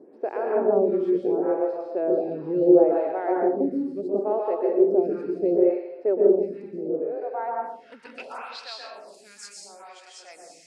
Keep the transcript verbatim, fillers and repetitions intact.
De aandeelhouders waren best uh, heel weinig waard. Maar goed, het was nog altijd in totaal tweehonderdvijftig miljoen euro waard. Ook de opgestelde obligatiehouders zijn